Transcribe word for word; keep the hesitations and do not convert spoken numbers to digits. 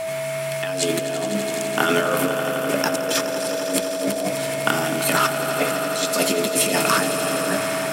as you go, um, there are uh, um, you can highlight, just like you would if you had a highlighter.